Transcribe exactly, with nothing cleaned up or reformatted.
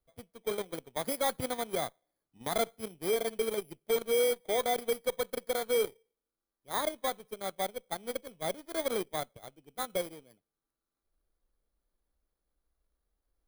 தப்பித்துக் கொள்ள உங்களுக்கு வகை காட்டினவன் யார்? மரத்தின் வேரண்டுகளை இப்பொழுதே கோடாரி வைக்கப்பட்டிருக்கிறது. யாரை பார்த்து சொன்னார் பாருங்க? தன்னிடத்தில் வருகிறவர்களை பார்த்து. அதுக்கு தான் தைரியம் வேணும்.